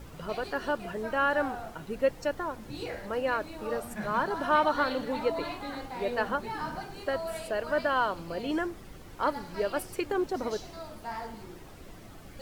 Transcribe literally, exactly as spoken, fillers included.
भवतः भण्डारम् अभिगच्छता मया तिरस्कारभावः अनुभूयते, यतः तत् सर्वदा मलिनम्, अव्यवस्थितं च भवति।